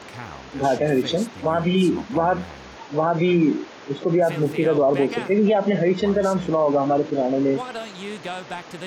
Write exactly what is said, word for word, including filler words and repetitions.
भारत हरिश्चंद्र, वहाँ भी वहाँ वहाँ भी उसको भी आप मुक्ति का द्वार बोल सकते हैं, क्योंकि आपने हरिश्चंद्र का नाम सुना होगा हमारे पुराणों में।